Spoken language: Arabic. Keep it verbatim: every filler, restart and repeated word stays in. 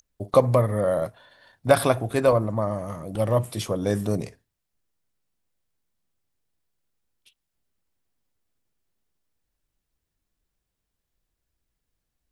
وكبر آه، دخلك وكده، ولا ما جربتش، ولا ايه الدنيا؟